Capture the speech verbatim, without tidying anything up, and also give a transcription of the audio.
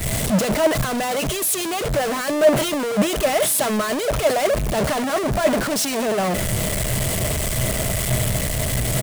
जखन अमेरिकी सीनेट प्रधानमंत्री मोदी के सम्मानित कयलनि तखन हम बड़ खुशी भेलहुँ।